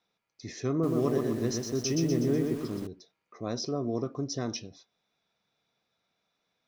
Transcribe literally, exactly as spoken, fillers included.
Die Firma wurde in West Virginia neu gegründet, Chrysler wurde Konzernchef.